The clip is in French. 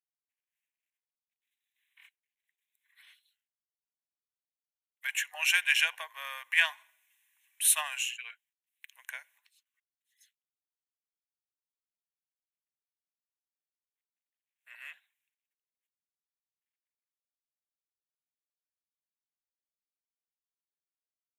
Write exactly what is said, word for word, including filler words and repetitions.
Mais tu mangeais déjà pas euh, bien. Sain, je dirais. Ok. Mhm.